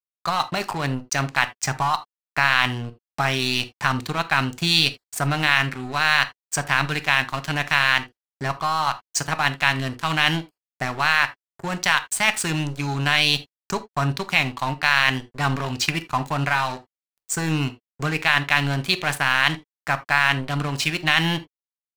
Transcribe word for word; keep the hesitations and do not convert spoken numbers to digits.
ก็ไม่ควรจำกัดเฉพาะการไปทำธุรกรรมที่สำนักงานหรือว่าสถานบริการของธนาคารแล้วก็สถาบันการเงินเท่านั้นแต่ว่าควรจะแทรกซึมอยู่ในทุกคนทุกแห่งของการดำรงชีวิตของคนเราซึ่งบริการการเงินที่ประสานกับการดำรงชีวิตนั้น